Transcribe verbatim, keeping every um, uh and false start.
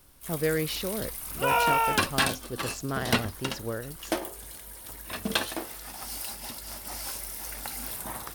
How very short. Lord Chelford paused with a smile at these words.